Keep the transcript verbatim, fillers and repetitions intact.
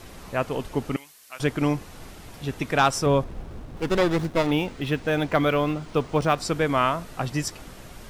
Já to odkopnu a řeknu, že ty kráso, je to neuvěřitelný, že ten Cameron to pořád v sobě má a vždycky,